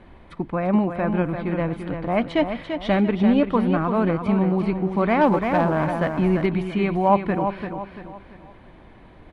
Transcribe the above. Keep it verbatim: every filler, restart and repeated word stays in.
Poemu u februaru hiljadu devetsto treće. Šenberg nije poznavao recimo muziku Foreovog Pelleasa ili Debussyjevu operu